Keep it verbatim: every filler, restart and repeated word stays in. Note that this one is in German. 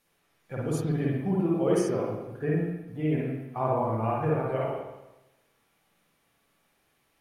Er muss mit dem Pudel äußern drin gehen, aber nachher hat er auch